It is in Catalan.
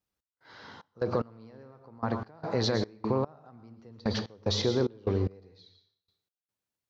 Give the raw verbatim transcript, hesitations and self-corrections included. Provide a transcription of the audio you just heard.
L'economia de la comarca és agrícola amb intensa explotació de les oliveres.